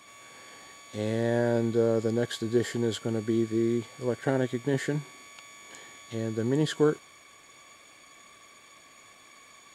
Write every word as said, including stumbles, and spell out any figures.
And uh, the next addition is going to be the electronic ignition and the mini squirt.